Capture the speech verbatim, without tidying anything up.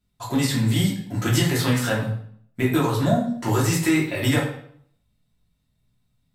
Leurs conditions de vie, on peut dire qu'elles sont extrêmes. Mais heureusement, pour résister à l'hiver